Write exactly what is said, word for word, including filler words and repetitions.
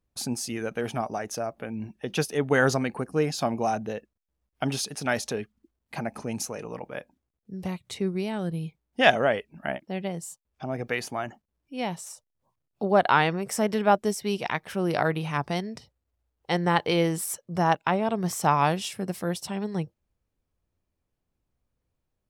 and see that there's not lights up, and it just, it wears on me quickly. So I'm glad that I'm just, it's nice to kind of clean slate a little bit. Back to reality. Yeah, right, right. There it is. Kind of like a baseline. Yes. What I'm excited about this week actually already happened. And that is that I got a massage for the first time in like